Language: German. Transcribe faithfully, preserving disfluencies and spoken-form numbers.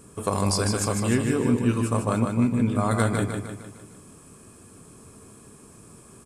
waren seine Familie und ihre Verwandten in Lager gelegt.